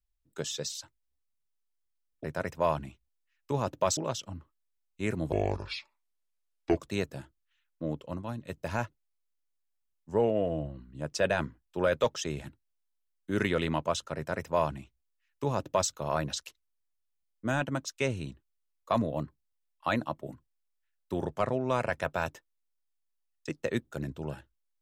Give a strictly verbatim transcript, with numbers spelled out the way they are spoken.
ykkösessä. Leitarit vaanii. Tuhat pasulas on. Hirmu vaarassa. Tok tietää. Muut on vain, että hä? Vroom ja tsadam tulee tok siihen. Yrjö Lima paskaritarit vaanii. Tuhat paskaa ainaskin. Mad Max kehiin. Kamu on. Ain apuun. Turpa rullaa räkäpäät. Sitten ykkönen tulee.